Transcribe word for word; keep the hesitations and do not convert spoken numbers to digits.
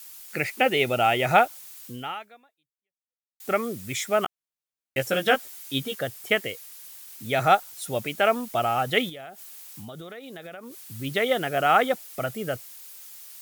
कृष्णदेवरायः नागम इत्यत्र विश्वनाथं व्यसृजत् इति कथ्यते, यः स्वपितरं पराजय्य मदुरैनगरं विजयनगराय प्रतिदत्त।